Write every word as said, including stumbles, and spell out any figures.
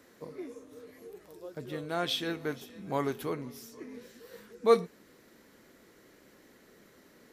اگه نه شعر به مال تو نیست.